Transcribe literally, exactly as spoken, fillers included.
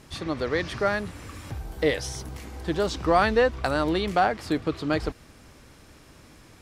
Of the ridge grind is to just grind it and then lean back so you put some extra